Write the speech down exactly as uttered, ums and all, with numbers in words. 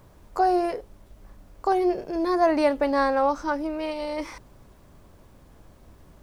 ก้อยก้อยน่าจะเรียนไปนานแล้วอะค่ะพี่เมย์